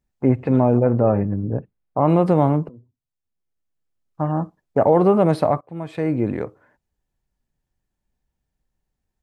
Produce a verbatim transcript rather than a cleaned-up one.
ihtimaller dahilinde. Anladım, anladım. Aha. Ya orada da mesela aklıma şey geliyor.